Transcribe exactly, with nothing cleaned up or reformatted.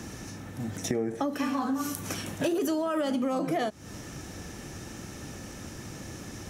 Kill it. Okay. It's already broken.